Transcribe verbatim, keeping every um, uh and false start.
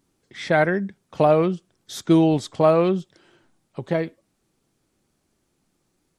shuttered, closed, schools closed. Okay.